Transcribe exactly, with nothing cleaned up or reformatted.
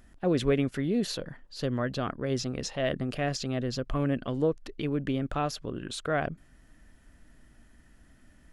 "I was waiting for you, sir," said Mordaunt, raising his head and casting at his opponent a look it would be impossible to describe.